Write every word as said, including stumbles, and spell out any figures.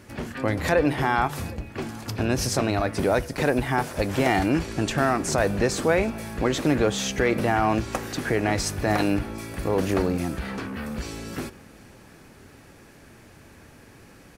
We're going to cut it in half, and this is something I like to do. I like to cut it in half again and turn it on its side this way. We're just going to go straight down to create a nice thin little julienne.